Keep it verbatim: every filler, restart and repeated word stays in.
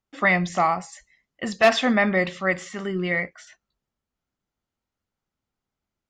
Wolfram Sauce is best remembered for its silly lyrics.